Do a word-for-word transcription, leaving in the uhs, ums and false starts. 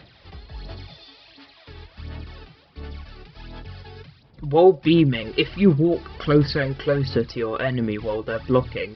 While beaming, if you walk closer and closer to your enemy while they're blocking,